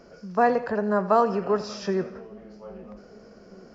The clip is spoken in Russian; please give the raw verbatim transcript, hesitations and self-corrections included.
валя карнавал егор шип